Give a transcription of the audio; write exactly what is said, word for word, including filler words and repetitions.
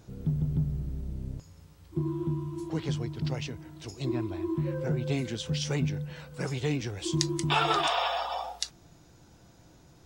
Quickest way to treasure through Indian land. Very dangerous for stranger. Very dangerous.